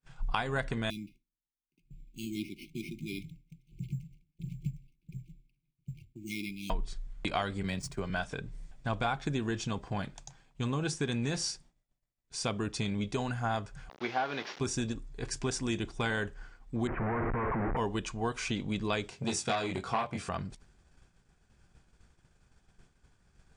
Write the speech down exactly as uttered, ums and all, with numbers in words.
I recommend always explicitly writing out the arguments to a method. Now back to the original point. You'll notice that in this subroutine we don't have, we haven't explicit, explicitly declared which workbook or which worksheet we'd like this value to copy from.